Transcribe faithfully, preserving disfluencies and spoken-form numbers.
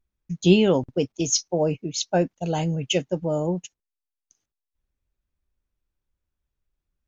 deal with this boy who spoke the language of the world.